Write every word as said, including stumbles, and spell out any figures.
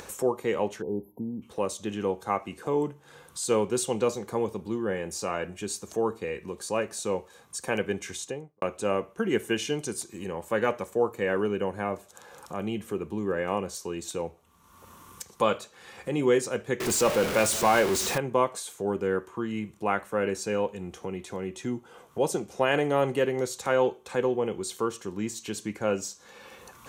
four K Ultra H D plus digital copy code. So this one doesn't come with a Blu-ray inside, just the four K it looks like. So it's kind of interesting, but uh, pretty efficient. It's, you know, if I got the four K, I really don't have a need for the Blu-ray, honestly. So, but anyways, I picked this up at Best Buy. It was ten bucks for their pre-Black Friday sale in twenty twenty-two. Wasn't planning on getting this title title when it was first released, just because